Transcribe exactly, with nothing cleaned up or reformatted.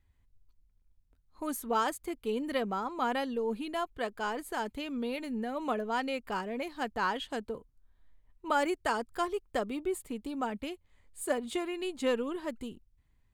હું સ્વાસ્થ્ય કેન્દ્રમાં મારા લોહીના પ્રકાર સાથે મેળ ન મળવાને કારણે હતાશ હતો. મારી તાત્કાલિક તબીબી સ્થિતિ માટે સર્જરીની જરૂર હતી.